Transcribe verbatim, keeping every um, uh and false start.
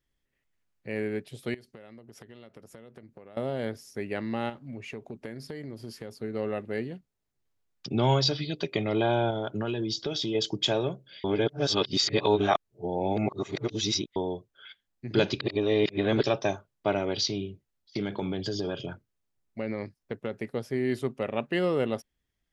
Eh, de hecho, estoy esperando que saquen la tercera temporada. eh, se llama Mushoku Tensei. No sé si has oído hablar de ella. No, esa fíjate que no la, no la he visto, sí he escuchado. Sobre eso dice, o la, o, pues sí, sí, o Ujú. platica de, de qué me trata para ver si, si me convences de verla. Bueno, te platico así súper rápido de las